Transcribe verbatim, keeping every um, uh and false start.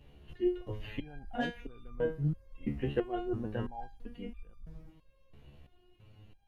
besteht aus vielen Einzelelementen, die üblicherweise mit der Maus bedient werden.